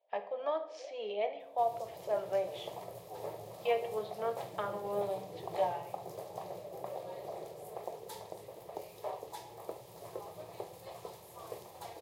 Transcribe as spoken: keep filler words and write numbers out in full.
I could not see any hope of salvation, yet was not unwilling to die.